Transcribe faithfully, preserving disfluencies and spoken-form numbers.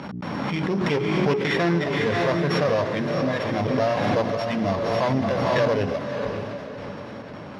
He took a position as a professor of international law focusing on counter-terrorism.